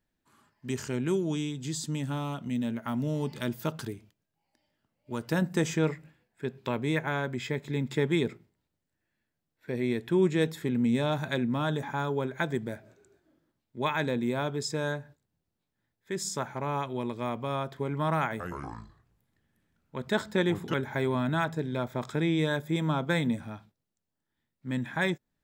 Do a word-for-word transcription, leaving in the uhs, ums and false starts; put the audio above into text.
بخلو جسمها من العمود الفقري، وتنتشر في الطبيعة بشكل كبير، فهي توجد في المياه المالحة والعذبة، وعلى اليابسة في الصحراء والغابات والمراعي. وتختلف الحيوانات اللافقرية فيما بينها من حيث